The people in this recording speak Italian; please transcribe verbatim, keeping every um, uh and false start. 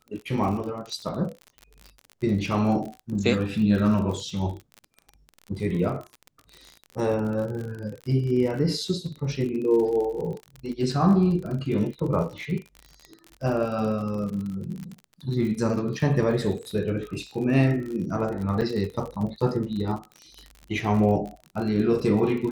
del primo anno della magistrale, quindi diciamo sì. Dovrei finire l'anno prossimo, in teoria. Uh, e adesso sto facendo degli esami, anche io molto pratici, uh, utilizzando principalmente vari software, perché siccome alla triennale si è fatta molta teoria, diciamo a livello teorico